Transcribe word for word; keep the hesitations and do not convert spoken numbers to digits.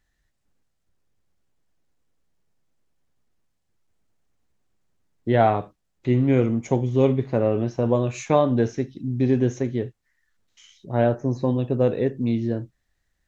Ya bilmiyorum, çok zor bir karar. Mesela bana şu an desek, biri dese ki hayatın sonuna kadar etmeyeceksin.